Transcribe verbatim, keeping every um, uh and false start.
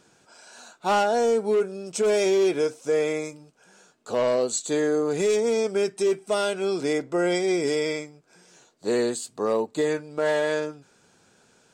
I wouldn't trade a thing, 'cause to him it did finally bring this broken man